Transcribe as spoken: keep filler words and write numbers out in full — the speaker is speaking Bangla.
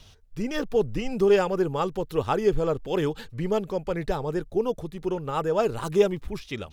দিনের পর দিন ধরে আমাদের মালপত্র হারিয়ে ফেলার পরেও বিমান কোম্পানিটা আমাদের কোনও ক্ষতিপূরণ না দেওয়ায় রাগে আমি ফুঁসছিলাম।